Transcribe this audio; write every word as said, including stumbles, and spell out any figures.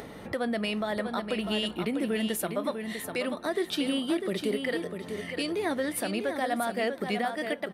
வந்த மேம்பாலம் அப்படியே இடிந்து விழுந்த சம்பவம் பெரும் அதிர்ச்சியை ஏற்படுத்தியிருக்கிறது. இந்தியாவில் சமீப காலமாக புதிதாக கட்ட